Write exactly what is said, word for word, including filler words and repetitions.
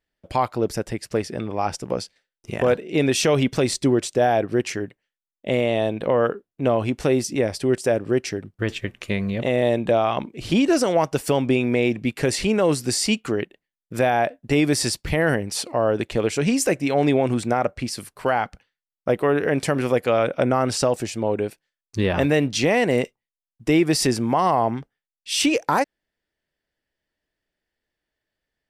apocalypse that takes place in The Last of Us. Yeah. But in the show, he plays Stuart's dad, Richard. And, or no, he plays, yeah, Stuart's dad, Richard. Richard King, yep. And um, he doesn't want the film being made because he knows the secret that Davis's parents are the killer. So he's like the only one who's not a piece of crap, like, or in terms of like a, a non-selfish motive. Yeah. And then Janet, Davis's mom, she, I,